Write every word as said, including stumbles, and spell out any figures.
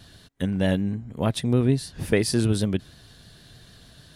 and then watching movies. Faces was in between.